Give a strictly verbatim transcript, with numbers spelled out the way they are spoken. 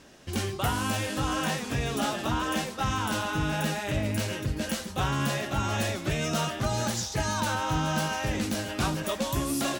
Bye-bye, мила, прощай. Автобусом